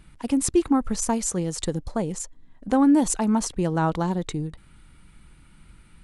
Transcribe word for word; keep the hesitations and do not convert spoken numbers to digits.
I can speak more precisely as to the place, though in this I must be allowed latitude.